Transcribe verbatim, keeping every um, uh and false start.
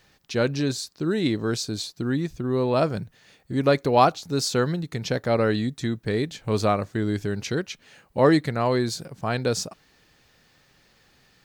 Judges three, verses three through eleven. If you'd like to watch this sermon, you can check out our YouTube page, Hosanna Free Lutheran Church, or you can always find us